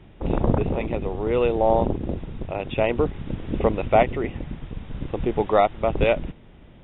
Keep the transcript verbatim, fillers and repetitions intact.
This thing has a really long uh, chamber from the factory. Some people gripe about that.